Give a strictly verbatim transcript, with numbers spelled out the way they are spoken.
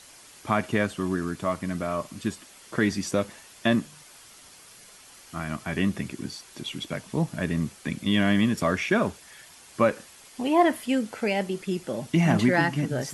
podcast where we were talking about just crazy stuff, and I don't, I didn't think it was disrespectful. I didn't think, you know what I mean? It's our show, but we had a few crabby people yeah, interact with us